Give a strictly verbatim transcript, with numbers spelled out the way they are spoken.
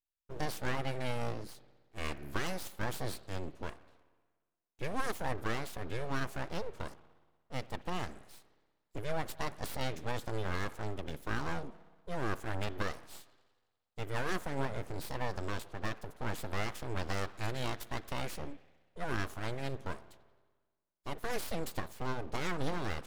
This rating is advice versus input. Do you want for advice or do you want for input? It depends. If you expect the sage wisdom you're offering to be followed, you're offering advice. If you're offering what you consider the most productive course of action without any expectation, you're offering input. Advice seems to flow downhill at